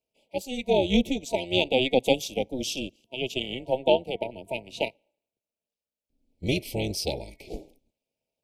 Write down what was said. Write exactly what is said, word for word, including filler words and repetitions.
这是一个 YouTube 上面的一个真实的故事，那就请影音同工可以帮忙放一下。Meet Frank Selak.